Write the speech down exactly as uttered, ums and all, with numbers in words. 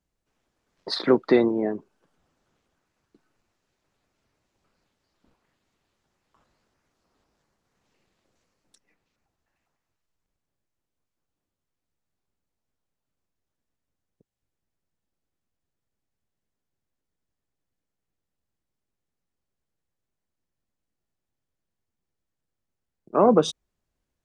اسلوب تاني يعني. اه بس